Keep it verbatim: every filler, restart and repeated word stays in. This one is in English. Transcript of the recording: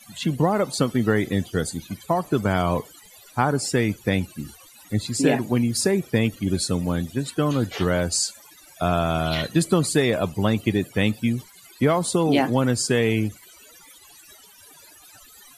she brought up something very interesting. She talked about how to say thank you. And she said, yeah. when you say thank you to someone, just don't address, uh, just don't say a blanketed thank you. You also yeah. want to say,